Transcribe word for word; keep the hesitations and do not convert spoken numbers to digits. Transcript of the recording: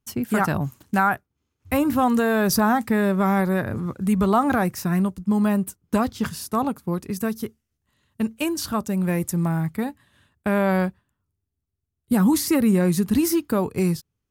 Vertel. Ja, nou, een van de zaken waar, uh, die belangrijk zijn op het moment dat je gestalkt wordt, is dat je een inschatting weet te maken. Uh, ja, hoe serieus het risico is.